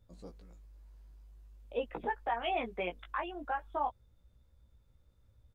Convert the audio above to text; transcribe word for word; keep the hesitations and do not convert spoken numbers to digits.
nosotros. Exactamente. Hay un caso